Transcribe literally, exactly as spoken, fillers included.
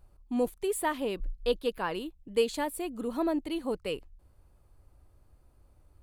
मुफ्तीसाहेब एके काळी देशाचे गृहमंत्री होते.